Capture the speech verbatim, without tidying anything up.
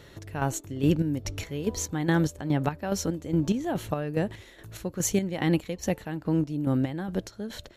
Podcast Leben mit Krebs. Mein Name ist Anja Backhaus und in dieser Folge fokussieren wir eine Krebserkrankung, die nur Männer betrifft